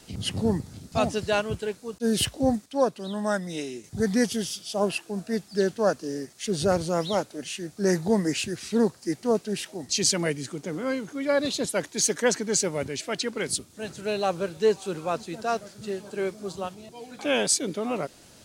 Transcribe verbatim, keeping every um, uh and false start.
scump. Față de anul trecut? E scump totul, numai mie. Gândiți-vă, s-au scumpit de toate, și zarzavaturi, și legume, și fructe, totul e scump. Ce să mai discutăm? Are și asta, cât să crească, cât să vadă și face prețul. Prețurile la verdețuri, v-ați uitat ce trebuie pus la mie? Da, sunt onorat.